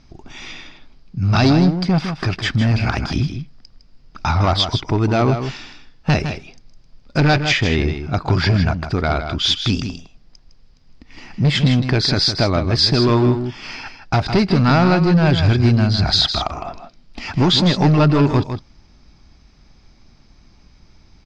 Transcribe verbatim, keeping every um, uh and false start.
Majú ťa v krčme radi? A hlas odpovedal: hej, radšej ako žena, ktorá tu spí. Myšlienka sa stala veselou a v tejto nálade náš hrdina zaspal. Vo sne omladol od